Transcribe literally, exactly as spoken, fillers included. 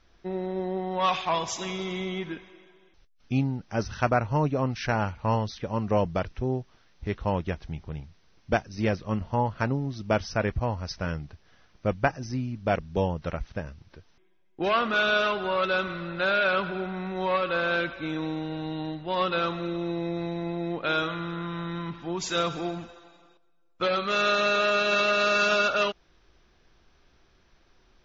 وحصید. این از خبرهای آن شهرهاست که آن را بر تو حکایت می کنیم. بعضی از آنها هنوز بر سر پا هستند و بعضی بر باد رفتند. وما ظلمناهم ولكن ظلموا أنفسهم فما